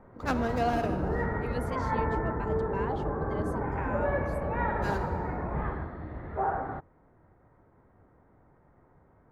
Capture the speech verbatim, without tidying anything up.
Com a manga laranja. E vocês tinham tipo a parte de baixo ou poderia ser calça? Ah.